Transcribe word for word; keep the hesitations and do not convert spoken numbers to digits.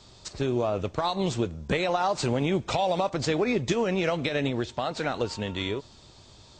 to uh, the problems with bailouts, and when you call them up and say, what are you doing, you don't get any response. They're not listening to you.